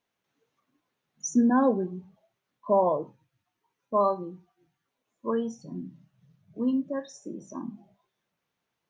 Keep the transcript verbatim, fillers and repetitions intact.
Snowy, cold, foggy, freezing, winter season.